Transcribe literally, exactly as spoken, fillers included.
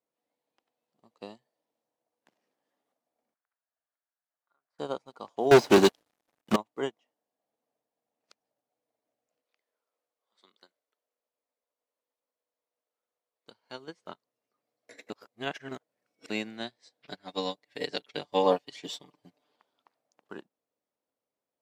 Okay. So that's like a hole through the North Bridge. Or something. The hell is that? Look, I'm actually not clean this and have a look if it is actually a hole or if it's just something. But it